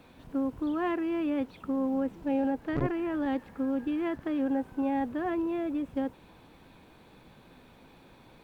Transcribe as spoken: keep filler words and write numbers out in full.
Штуку вар'ячку, восьмою на тарілочку, дев'ятою на снідання, десят.